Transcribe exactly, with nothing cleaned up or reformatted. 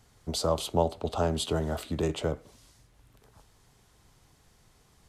themselves multiple times during our few day trip.